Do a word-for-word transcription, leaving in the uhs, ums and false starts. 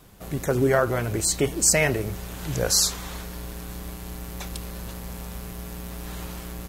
because we are going to be sanding this.